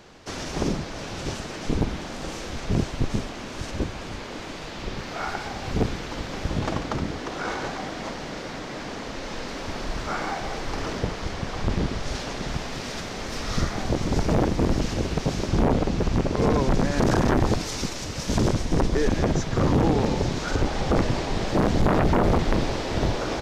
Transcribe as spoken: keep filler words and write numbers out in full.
It is cold.